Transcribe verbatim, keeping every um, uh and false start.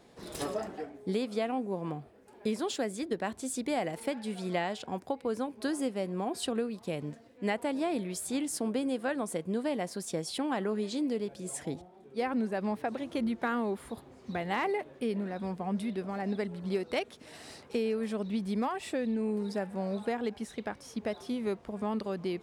Les Vialans Gourmands. Ils ont choisi de participer à la fête du village en proposant deux événements sur le week-end. Natalia et Lucille sont bénévoles dans cette nouvelle association à l'origine de l'épicerie. Hier, nous avons fabriqué du pain au four banal et nous l'avons vendu devant la nouvelle bibliothèque. Et aujourd'hui, dimanche, nous avons ouvert l'épicerie participative pour vendre des